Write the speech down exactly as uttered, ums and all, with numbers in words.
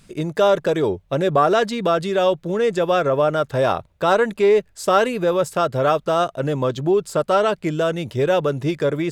ઇનકાર કર્યો અને બાલાજી બાજીરાવ પુણે જવા રવાના થયા કારણ કે સારી વ્યવસ્થા ધરાવતા અને મજબૂત સતારા કિલ્લાની ઘેરાબંધી કરવી